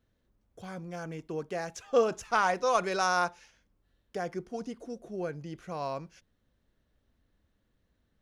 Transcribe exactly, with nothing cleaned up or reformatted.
ความงามในตัวแกเฉิดฉายตลอดเวลาแกคือผู้ที่คู่ควรดีพร้อม